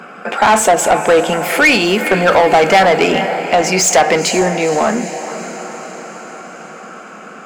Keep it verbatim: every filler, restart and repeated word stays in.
The process of breaking free from your old identity as you step into your new one.